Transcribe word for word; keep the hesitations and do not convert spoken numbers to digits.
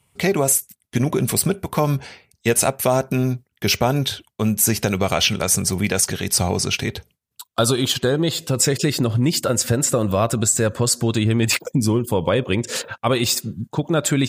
okay, du hast genug Infos mitbekommen, jetzt abwarten, gespannt und sich dann überraschen lassen, so wie das Gerät zu Hause steht? Also ich stelle mich tatsächlich noch nicht ans Fenster und warte, bis der Postbote hier mir die Konsolen vorbeibringt. Aber ich gucke natürlich